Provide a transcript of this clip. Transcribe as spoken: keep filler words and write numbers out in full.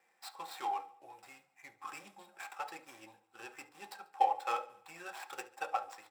Diskussion um die hybriden Strategien revidierte Porter diese strikte Ansicht.